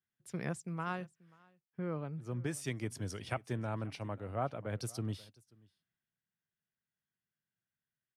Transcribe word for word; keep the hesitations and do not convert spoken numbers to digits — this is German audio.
zum ersten Mal hören. So ein bisschen geht es mir so. Ich habe den Namen schon mal gehört, aber hättest du mich